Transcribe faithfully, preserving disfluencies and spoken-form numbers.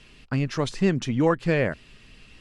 I entrust him to your care.